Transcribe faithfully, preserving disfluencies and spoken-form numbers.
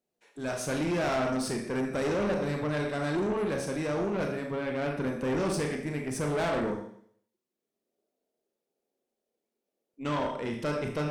La salida, no sé, treinta y dos la tenés que poner al canal uno y la salida uno la tenés que poner al canal treinta y dos, o sea que tiene que ser largo. No, está, están